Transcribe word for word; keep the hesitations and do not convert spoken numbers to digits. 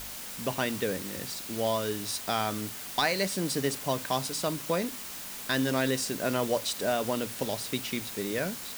behind doing this was um, I listened to this podcast at some point, and then I listened and I watched uh, one of Philosophy Tube's videos,